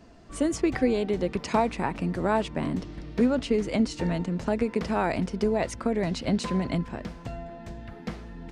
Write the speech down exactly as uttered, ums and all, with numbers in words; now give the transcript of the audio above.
Since we created a guitar track in GarageBand, we will choose Instrument and plug a guitar into Duet's quarter-inch instrument input.